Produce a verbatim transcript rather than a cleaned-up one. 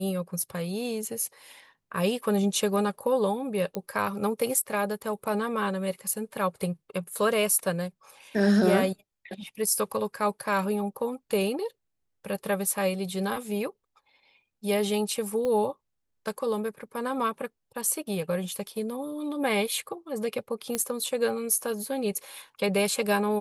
em alguns países. Aí, quando a gente chegou na Colômbia, o carro não tem estrada até o Panamá, na América Central, porque tem é floresta, né? E Aham. aí a gente precisou colocar o carro em um container para atravessar ele de navio e a gente voou da Colômbia para o Panamá para para seguir. Agora a gente está aqui no, no México, mas daqui a pouquinho estamos chegando nos Estados Unidos. Porque a ideia é chegar no,